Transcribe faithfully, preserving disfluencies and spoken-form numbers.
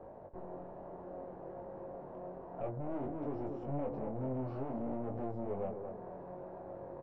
Одно и то же смотрим, неужели не надоело?